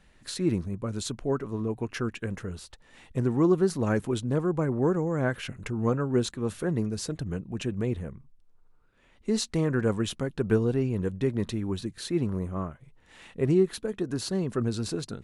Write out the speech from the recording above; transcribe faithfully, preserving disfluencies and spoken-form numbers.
exceedingly by the support of the local church interest, and the rule of his life was never by word or action to run a risk of offending the sentiment which had made him. His standard of respectability and of dignity was exceedingly high, and he expected the same from his assistant.